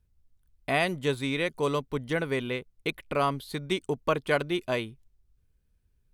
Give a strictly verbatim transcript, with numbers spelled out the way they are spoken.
ਐਨ ਜਜ਼ੀਰੇ ਕੋਲੋਂ ਪੁੱਜਣ ਵੇਲੇ ਇਕ ਟ੍ਰਾਮ ਸਿੱਧੀ ਉਪਰ ਚੜ੍ਹਦੀ ਆਈ.